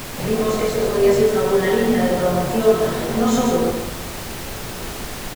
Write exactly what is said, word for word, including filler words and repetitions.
Vimos que esto podía ser una buena línea de promoción, no solo